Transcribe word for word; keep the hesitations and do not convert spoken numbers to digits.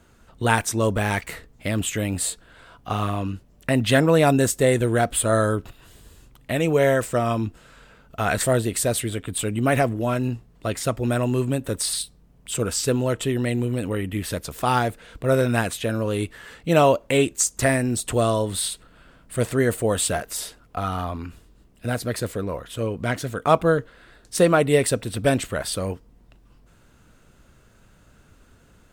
lats, low back, hamstrings. Um, and generally on this day, the reps are anywhere from, uh, as far as the accessories are concerned, you might have one like supplemental movement that's sort of similar to your main movement where you do sets of five. But other than that, it's generally, you know, eights, tens, twelves for three or four sets. Um, and that's max effort lower. So max effort upper, same idea, except it's a bench press. So